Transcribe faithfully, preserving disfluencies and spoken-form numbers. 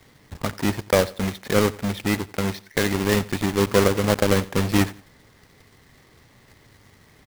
aktiivset taastumist, jalutamist, liigutamist, kergeid veenitusi, võib-olla ka madala intensiiv